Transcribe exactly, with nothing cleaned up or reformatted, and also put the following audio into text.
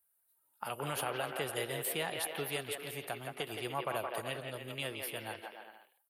Algunos hablantes de herencia estudian explícitamente el idioma para obtener un dominio adicional.